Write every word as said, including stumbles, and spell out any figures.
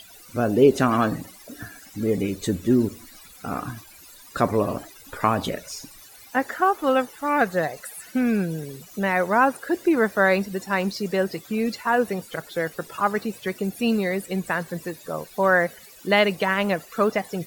But later on, really to do a uh, couple of projects. A couple of projects. Hmm. Now, Roz could be referring to the time she built a huge housing structure for poverty-stricken seniors in San Francisco, or led a gang of protesting